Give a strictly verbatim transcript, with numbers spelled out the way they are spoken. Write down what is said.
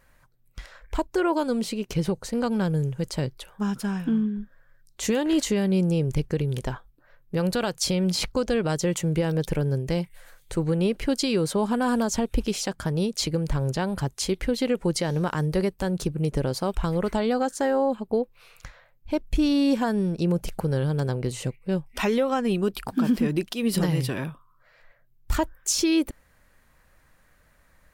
팥 들어간 음식이 계속 생각나는 회차였죠. 맞아요. 음. 주연이 주연이님 댓글입니다. 명절 아침 식구들 맞을 준비하며 들었는데 두 분이 표지 요소 하나하나 살피기 시작하니 지금 당장 같이 표지를 보지 않으면 안 되겠다는 기분이 들어서 방으로 달려갔어요 하고 해피한 이모티콘을 하나 남겨주셨고요. 달려가는 이모티콘 같아요. 느낌이 전해져요. 네. 파치